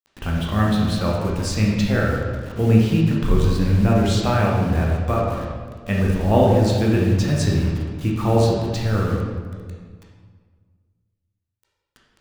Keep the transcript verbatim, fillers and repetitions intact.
Titus arms himself with the same terror, only he composes in another style than that of Butler, and with all his vivid intensity, he calls it the terror.